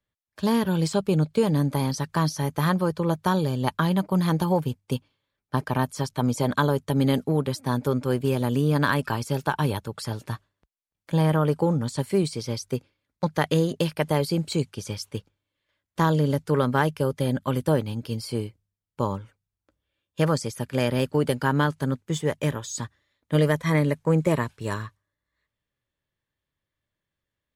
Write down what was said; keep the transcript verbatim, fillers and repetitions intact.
Claire oli sopinut työnantajansa kanssa, että hän voi tulla talleille aina kun häntä huvitti, vaikka ratsastamisen aloittaminen uudestaan tuntui vielä liian aikaiselta ajatukselta. Claire oli kunnossa fyysisesti, mutta ei ehkä täysin psyykkisesti. Tallille tulon vaikeuteen oli toinenkin syy, Paul. Hevosissa Claire ei kuitenkaan malttanut pysyä erossa. Ne olivat hänelle kuin terapiaa.